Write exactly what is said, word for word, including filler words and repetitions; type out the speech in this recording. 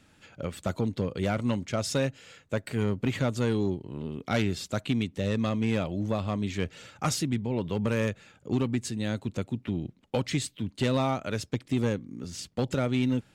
v takomto jarnom čase, tak prichádzajú aj s takými témami a úvahami, že asi by bolo dobré urobiť si nejakú takú tú očistu tela, respektíve z potravín,